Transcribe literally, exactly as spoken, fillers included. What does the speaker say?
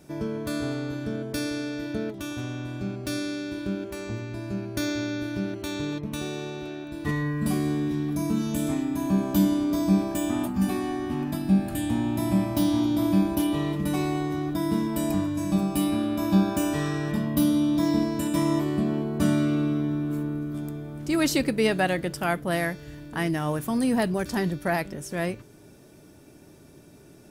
Do you wish you could be a better guitar player? I know, if only you had more time to practice, right?